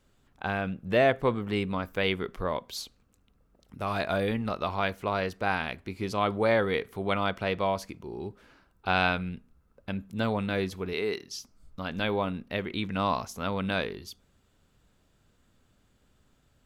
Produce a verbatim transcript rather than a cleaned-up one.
Um, they're probably my favourite props that I own, like the High Flyers bag, because I wear it for when I play basketball, um, and no one knows what it is. Like, no one ever even asked. No one knows.